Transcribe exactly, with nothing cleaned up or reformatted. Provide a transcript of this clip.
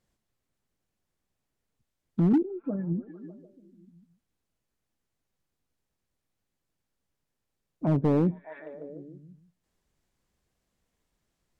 Mm, bueno. Ok.